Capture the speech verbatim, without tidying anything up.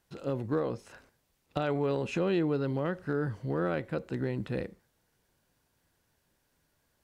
of growth. I will show you with a marker where I cut the green tape.